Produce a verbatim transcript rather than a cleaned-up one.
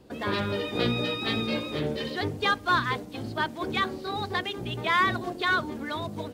Je ne tiens pas à ce qu'il soit beau garçon, ça m'est égal, rouquin ou blond pour